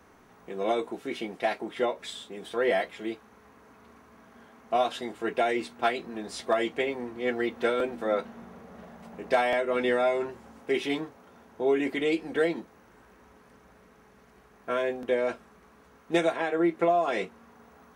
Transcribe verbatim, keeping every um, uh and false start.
in the local fishing tackle shops, in three actually, asking for a day's painting and scraping in return for a, a day out on your own fishing, all you could eat and drink, and uh, never had a reply.